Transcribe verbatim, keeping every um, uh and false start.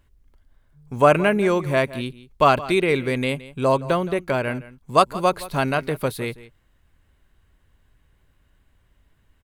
ਵਰਣਨਯੋਗ ਹੈ ਕਿ ਭਾਰਤੀ ਰੇਲਵੇ ਨੇ ਲੌਕਡਾਊਨ ਦੇ ਕਾਰਨ ਵੱਖ ਵੱਖ ਸਥਾਨਾਂ ਤੇ ਫਸੇ